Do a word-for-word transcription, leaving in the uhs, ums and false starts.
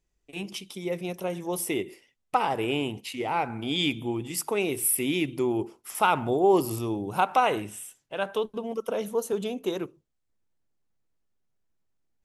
gente que ia vir atrás de você. Parente, amigo, desconhecido, famoso. Rapaz, era todo mundo atrás de você o dia inteiro.